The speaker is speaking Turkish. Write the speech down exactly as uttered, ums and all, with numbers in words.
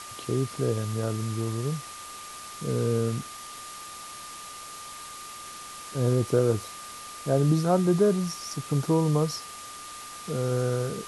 keyifle hem yardımcı olurum. Ee, evet evet. Yani biz hallederiz. Sıkıntı olmaz. Ee,